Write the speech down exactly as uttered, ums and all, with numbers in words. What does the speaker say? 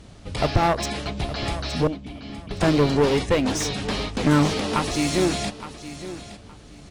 about what Fandom really thinks. Now, after you do,